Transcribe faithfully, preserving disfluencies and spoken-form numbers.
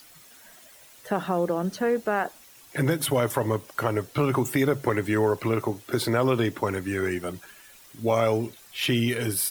to hold on to. But and that's why, from a kind of political theatre point of view or a political personality point of view even, while she is